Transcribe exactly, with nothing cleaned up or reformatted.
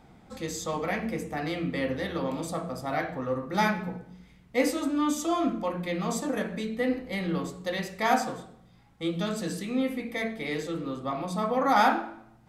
que sobran, que están en verde, lo vamos a pasar a color blanco. Esos no son porque no se repiten en los tres casos. Entonces significa que esos los vamos a borrar